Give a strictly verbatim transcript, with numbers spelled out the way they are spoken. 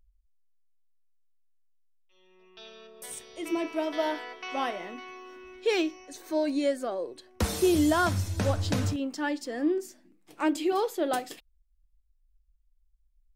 This is my brother Ryan. He is four years old. He loves watching Teen Titans and he also likes